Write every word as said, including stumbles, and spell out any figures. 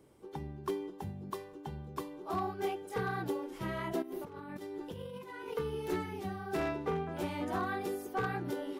Old MacDonald had a farm, E I E I O, and on his farm he